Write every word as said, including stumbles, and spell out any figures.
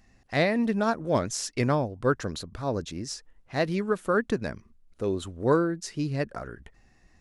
And not once in all Bertram's apologies had he referred to them, those words he had uttered.